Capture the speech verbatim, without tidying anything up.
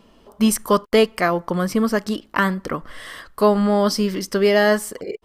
discoteca o como decimos aquí, antro, como si estuvieras